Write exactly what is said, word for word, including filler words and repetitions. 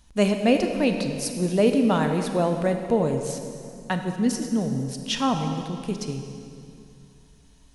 They had made acquaintance with Lady Myri's well-bred boys, and with Missus Norman's charming little Kitty.